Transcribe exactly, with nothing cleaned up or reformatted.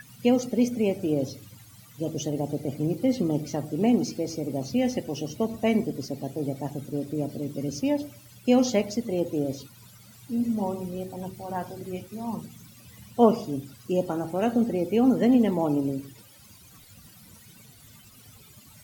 και ως τρεις τριετιές. Για τους εργατοτεχνίτες με εξαρτημένη σχέση εργασίας σε ποσοστό πέντε τοις εκατό για κάθε τριετία προϋπηρεσίας και ως έξι τριετιές. Είναι μόνιμη η επαναφορά των τριετιών? Όχι, η επαναφορά των τριετιών δεν είναι μόνιμη.